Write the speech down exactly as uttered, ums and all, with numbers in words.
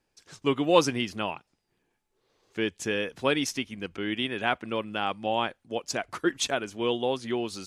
Look, it wasn't his night. But uh, plenty sticking the boot in. It happened on uh, my WhatsApp group chat as well, Loz. Yours as